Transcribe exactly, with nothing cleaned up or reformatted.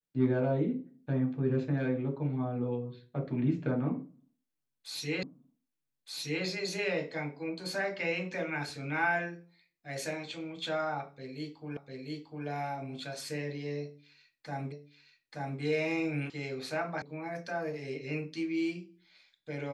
llegar ahí, también podrías añadirlo como a los, a tu lista, ¿no? Sí, sí, sí, sí, Cancún tú sabes que es internacional, ahí se han hecho muchas películas, muchas series, también, también que usan Cancún esta de M T V, pero